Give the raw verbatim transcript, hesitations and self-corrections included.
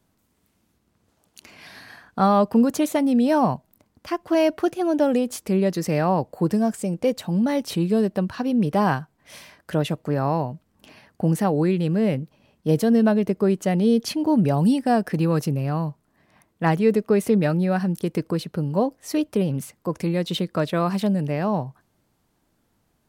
어, 공구칠사님이요. 타코의 Putting on the Ritz 들려주세요. 고등학생 때 정말 즐겨 듣던 팝입니다. 그러셨고요. 공사오일님은 예전 음악을 듣고 있자니 친구 명희가 그리워지네요. 라디오 듣고 있을 명희와 함께 듣고 싶은 곡 Sweet Dreams 꼭 들려주실 거죠 하셨는데요.